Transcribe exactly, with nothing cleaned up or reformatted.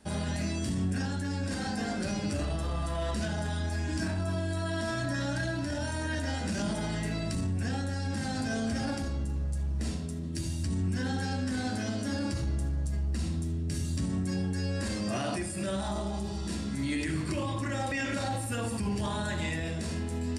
А ты знал, нелегко пробираться в тумане